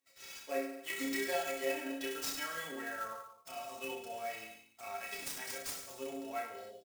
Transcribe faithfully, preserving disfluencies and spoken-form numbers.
Like, you can do that again in a different scenario where uh, a little boy, uh, if you smack up, a little boy will